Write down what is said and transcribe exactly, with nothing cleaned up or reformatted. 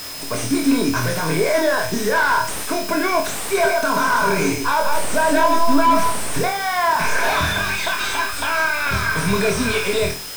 Посетители, а в это время я куплю все товары, абсолютно все! В магазине электро...